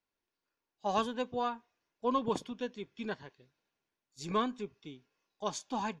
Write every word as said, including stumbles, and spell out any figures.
সহজতে পোৱা কোনো বস্তুতে তৃপ্তি নাথাকে। যিমান তৃপ্তি কষ্টসাধ্য